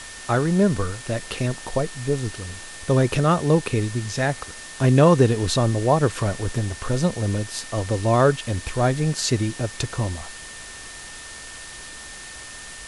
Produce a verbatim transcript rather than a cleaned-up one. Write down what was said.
I remember that camp quite vividly, though I cannot locate it exactly. I know that it was on the waterfront within the present limits of the large and thriving city of Tacoma.